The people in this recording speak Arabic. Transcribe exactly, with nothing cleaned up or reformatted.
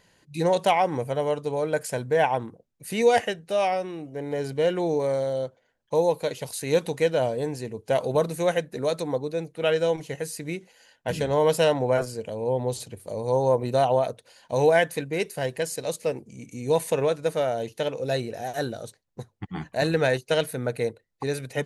دي نقطة عامة، فأنا برضو بقول لك سلبية عامة. في واحد طبعا بالنسبة له آه، هو ك- شخصيته كده ينزل وبتاع، وبرضه في واحد الوقت والمجهود اللي انت بتقول عليه ده هو مش هيحس بيه، عشان هو مثلا مبذر، او هو مسرف، او هو بيضيع وقته، او هو قاعد في البيت فهيكسل اصلا ي- يوفر الوقت ده، فهيشتغل قليل اقل اصلا. مم. اقل ما هيشتغل في المكان. في ناس بتحب